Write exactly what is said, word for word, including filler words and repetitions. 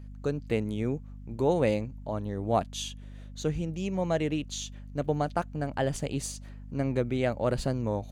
continue going on your watch. So, hindi mo marireach na pumatak ng alas sais ng gabi ang orasan mo